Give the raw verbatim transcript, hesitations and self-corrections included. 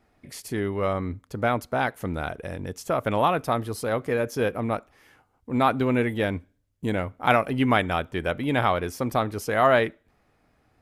to um, to bounce back from that, and it's tough. And a lot of times you'll say, "Okay, that's it. I'm not, we're not doing it again." You know, I don't. You might not do that, but you know how it is. Sometimes you'll say, "All right,